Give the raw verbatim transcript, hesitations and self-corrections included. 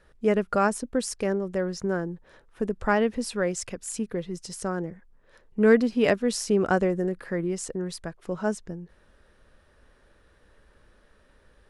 Yet of gossip or scandal there was none, for the pride of his race kept secret his dishonor. Nor did he ever seem other than a courteous and respectful husband.